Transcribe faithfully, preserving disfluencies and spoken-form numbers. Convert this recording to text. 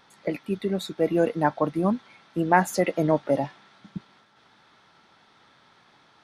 el título superior en acordeón y máster en ópera.